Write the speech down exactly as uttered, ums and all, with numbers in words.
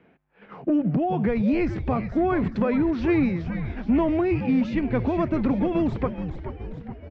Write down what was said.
У Бога есть покой в твою жизнь, но мы ищем какого-то другого успокоения.